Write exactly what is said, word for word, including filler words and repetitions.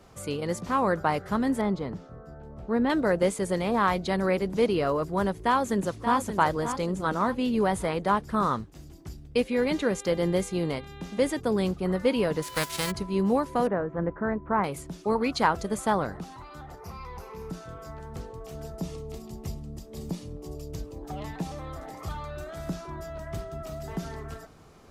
and is powered by a Cummins engine. Remember, this is an A I-generated video of one of thousands of classified listings on R V U S A dot com. If you're interested in this unit, visit the link in the video description to view more photos and the current price, or reach out to the seller.